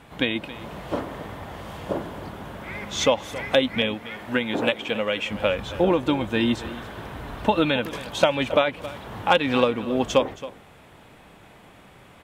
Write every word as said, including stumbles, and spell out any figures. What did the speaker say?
big, soft eight mil Ringers Next Generation pellets. All I've done with these, put them in a sandwich bag, added a load of water.